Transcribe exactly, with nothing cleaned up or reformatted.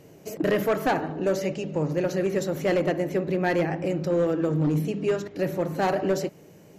Reforzar los equipos de los servicios sociales de atención primaria en todos los municipios, reforzar los equipos